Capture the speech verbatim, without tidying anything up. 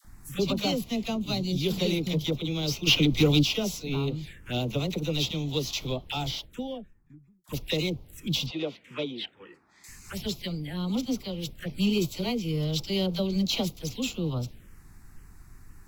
Вы чудесная компания. Ехали, чудесная. Как я понимаю, слушали первый час. И а, давай тогда начнем вот с чего. А что повторять учителя в твоей школе? Послушайте, а можно я скажу, что так не лезьте ради, что я довольно часто слушаю вас?